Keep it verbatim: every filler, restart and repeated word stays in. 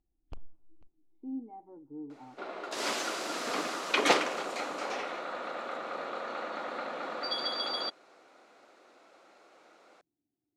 She never grew up.